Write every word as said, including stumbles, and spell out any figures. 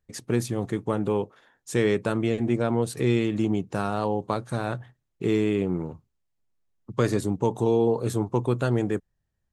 expresión que cuando se ve también, digamos, eh, limitada o opacada, em, pues es un poco, es un poco también de